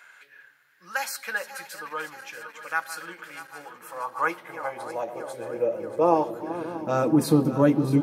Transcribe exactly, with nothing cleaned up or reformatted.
Less connected to the Roman Church, but absolutely important for our great composers like Buxtehude and Bach, uh, with sort of the great